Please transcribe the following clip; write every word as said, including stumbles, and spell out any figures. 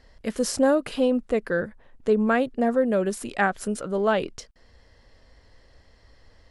If the snow came thicker, they might never notice the absence of the light.